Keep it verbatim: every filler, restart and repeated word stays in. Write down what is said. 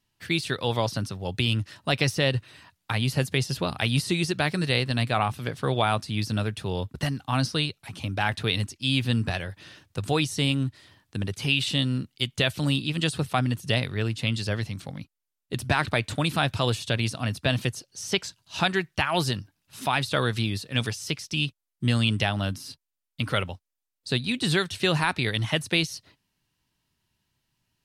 increase your overall sense of well-being. Like I said, I use Headspace as well. I used to use it back in the day. Then I got off of it for a while to use another tool. But then honestly, I came back to it and it's even better. The voicing, the meditation, it definitely, even just with five minutes a day, it really changes everything for me. It's backed by twenty-five published studies on its benefits, six hundred thousand five-star reviews, and over sixty million downloads. Incredible. So you deserve to feel happier, and Headspace